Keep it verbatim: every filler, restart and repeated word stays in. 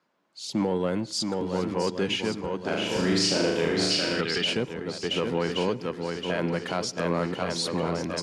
Smolensk, voivodeship had three senators, the bishop, the voivode, and the castellan of Smolensk.